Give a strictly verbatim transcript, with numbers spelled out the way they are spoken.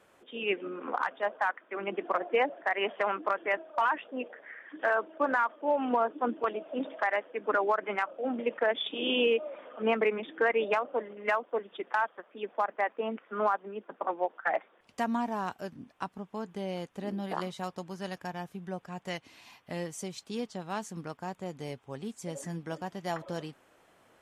Și această acțiune de protest, care este un protest pașnic, până acum sunt polițiști care asigură ordinea publică și membrii mișcării le-au solicitat să fie foarte atenți, să nu admită provocări. Tamara, apropo de trenurile da. și autobuzele care ar fi blocate, se știe ceva? Sunt blocate de poliție? Sunt blocate de autorități?